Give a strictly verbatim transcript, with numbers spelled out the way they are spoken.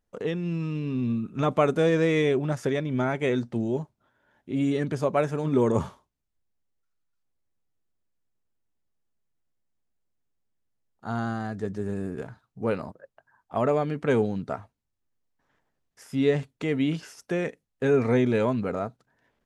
en la parte de una serie animada que él tuvo y empezó a aparecer un loro. Ah, ya, ya, ya, ya, ya. Bueno, ahora va mi pregunta. Si es que viste El Rey León, ¿verdad?